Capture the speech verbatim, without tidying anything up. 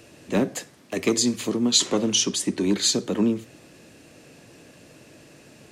Aquests informes poden substituir-se per un informe